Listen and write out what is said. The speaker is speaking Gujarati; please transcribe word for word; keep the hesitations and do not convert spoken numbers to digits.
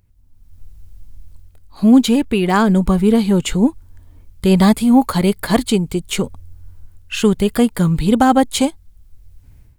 હું જે પીડા અનુભવી રહ્યો છું તેનાથી હું ખરેખર ચિંતિત છું. શું તે કંઈ ગંભીર બાબત છે?